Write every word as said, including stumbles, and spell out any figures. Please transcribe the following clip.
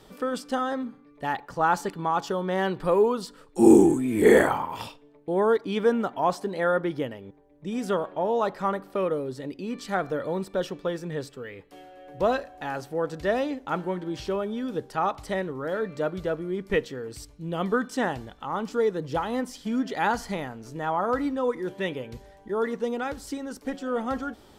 First time, that classic Macho Man pose, ooh yeah, or even the Austin era beginning. These are all iconic photos and each have their own special place in history. But as for today, I'm going to be showing you the top ten rare W W E pictures. Number ten, Andre the Giant's huge ass hands. Now I already know what you're thinking. You're already thinking, I've seen this picture a hundred